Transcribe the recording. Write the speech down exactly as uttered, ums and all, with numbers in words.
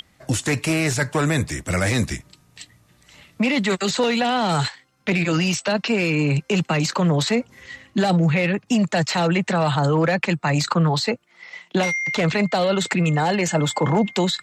¿Usted qué es actualmente para la gente? Mire, yo soy la periodista que el país conoce, la mujer intachable y trabajadora que el país conoce, la que ha enfrentado a los criminales, a los corruptos,